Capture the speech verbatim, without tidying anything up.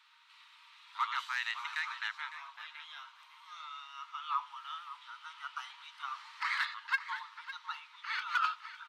Quán cà phê này thiết kế cũng đẹp ha. Đây nãy giờ cũng uh, hơi lâu rồi đó, giờ tới trả tiền đi chờ. Chắc tiền chứ.